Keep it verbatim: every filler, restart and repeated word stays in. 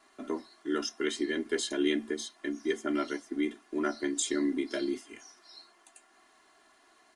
Los presidentes salientes empiezan a recibir una pensión vitalicia.